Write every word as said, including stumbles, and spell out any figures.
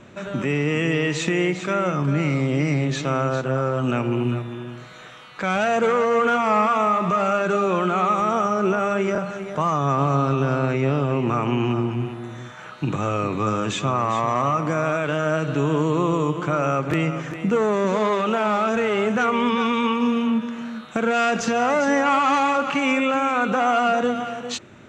దేశికమే శరణం కరుణాభరుణాలయ పాలయ మం భవసాగర దుఃఖ విదోనహృదం రచయాఖిలదార్